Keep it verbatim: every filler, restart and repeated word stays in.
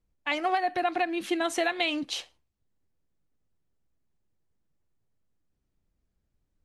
Aí não vale a pena pra mim financeiramente.